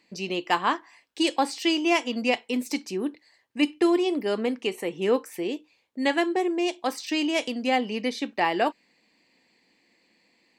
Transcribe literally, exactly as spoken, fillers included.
जी ने कहा कि Australia India institute Victorian government के सहयोग से नवंबर में ऑस्ट्रेलिया इंडिया लीडरशिप डायलॉग